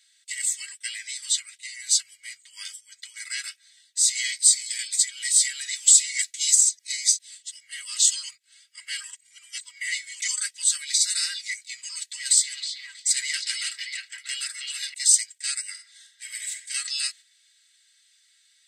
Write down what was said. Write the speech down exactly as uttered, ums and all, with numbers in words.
¿Qué fue lo que le dijo Severquín en ese momento a Juventud Guerrera? Si, si, él, si, él, si él le dijo, sigue, is, is, me va solo a me lo yo responsabilizar a alguien y no lo estoy haciendo sería al árbitro, porque el árbitro es el que se encarga de verificar la